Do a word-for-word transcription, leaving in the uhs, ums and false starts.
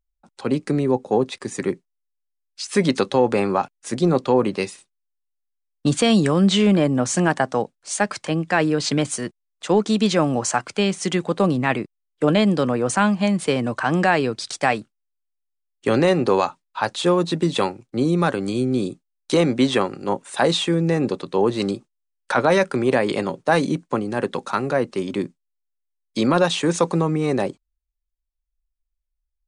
取り組みを構築する。質疑と答弁は次の通りです。にせんよんじゅうねんの姿と施策展開を示す長期ビジョンを策定することになるよねんどの予算編成の考えを聞きたい。よねんどは八王子ビジョンにせんにじゅうに現ビジョンの最終年度と同時に輝く未来への第一歩になると考えている。未だ収束の見えない